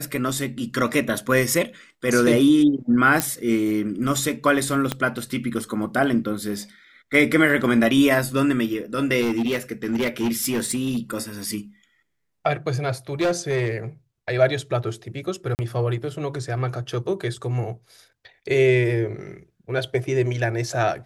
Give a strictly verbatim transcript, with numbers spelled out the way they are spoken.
que no sé, y croquetas puede ser, pero de Sí. ahí más eh, no sé cuáles son los platos típicos como tal, entonces, ¿qué, qué me recomendarías? ¿Dónde me, lle- dónde dirías que tendría que ir sí o sí? Y cosas así. A ver, pues en Asturias eh, hay varios platos típicos, pero mi favorito es uno que se llama cachopo, que es como eh, una especie de milanesa